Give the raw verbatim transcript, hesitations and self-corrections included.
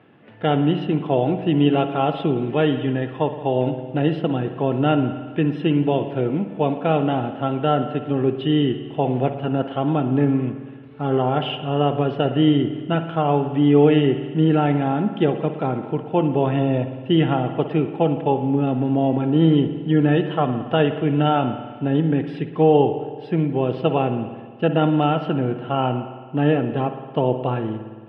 การมีสิ่งของที่มีราคาสูงไว้อยู่ในครอบครองในสมัยก่อนนั้นเป็นสิ่งบอกถึงความก้าวหน้าทางด้านเทคโนโลยีของวัฒนธรรมอันหนึ่งอาราชอาราบาซาดีนักข่าว วี โอ เอ มีรายงานเกี่ยวกับการขุดค้นบ่อแฮที่หาก็ถูกค้นพบเมื่อมอมานี้อยู่ในถ้ำใต้พื้นน้ำในเม็กซิโกซึ่งบัวสวรรค์จะนำมาเสนอทานในอันดับต่อไป